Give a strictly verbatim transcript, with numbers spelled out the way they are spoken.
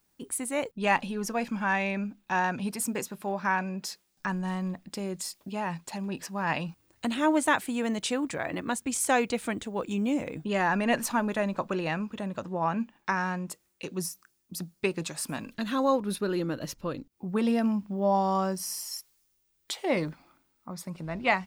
weeks, is it? Yeah, he was away from home. Um, he did some bits beforehand and then did, yeah, ten weeks away. And how was that for you and the children? It must be so different to what you knew. Yeah, I mean, at the time, we'd only got William. We'd only got the one. And it was, it was a big adjustment. And how old was William at this point? William was two. I was thinking then, yeah,